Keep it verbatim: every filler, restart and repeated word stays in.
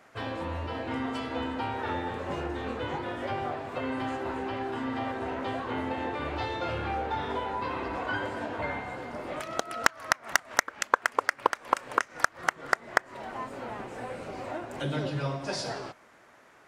En dankjewel Tessa.